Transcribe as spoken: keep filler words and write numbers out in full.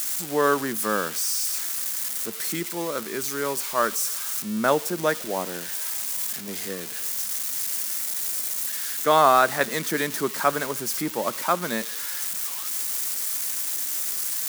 were reversed. The people of Israel's hearts melted like water, and they hid. God had entered into a covenant with his people, a covenant